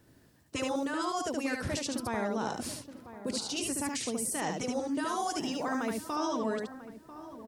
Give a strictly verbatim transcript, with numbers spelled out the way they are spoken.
They will know that we are Christians by our love, which Jesus actually said. They will know that you are my followers